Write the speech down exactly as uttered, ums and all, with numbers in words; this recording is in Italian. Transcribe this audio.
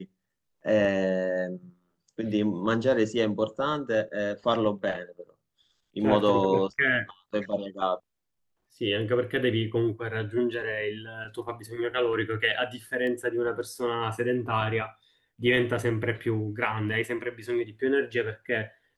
Eh, quindi mangiare sì è importante, eh, farlo bene però, in Certo, anche modo perché sano e variegato. Sì, anche perché devi comunque raggiungere il tuo fabbisogno calorico che a differenza di una persona sedentaria diventa sempre più grande, hai sempre bisogno di più energia perché